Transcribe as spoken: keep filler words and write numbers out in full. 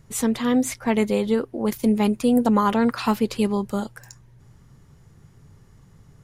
sometimes credited with inventing the modern coffee table book.